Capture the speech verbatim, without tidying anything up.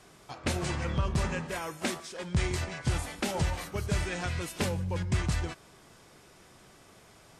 Oh, am I gonna die rich or maybe just poor? What does it have in store for me?